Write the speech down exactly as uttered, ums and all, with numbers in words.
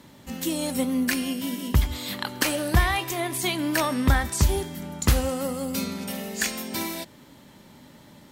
Giving me, I feel like dancing on my tiptoes.